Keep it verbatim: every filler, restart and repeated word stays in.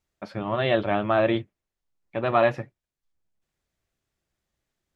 Barcelona y el Real Madrid. ¿Qué te parece?